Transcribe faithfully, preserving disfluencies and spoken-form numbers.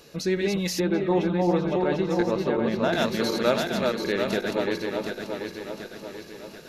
Заявление следует должным образом отразить согласованные нами государственные приоритеты.